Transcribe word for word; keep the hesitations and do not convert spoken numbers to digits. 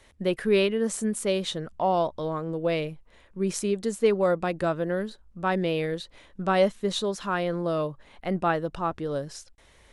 They created a sensation all along the way, received as they were by governors, by mayors, by officials high and low, and by the populace.